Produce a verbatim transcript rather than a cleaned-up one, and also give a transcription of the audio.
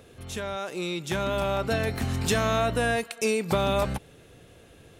Csa i dziadek, dziadek i bab.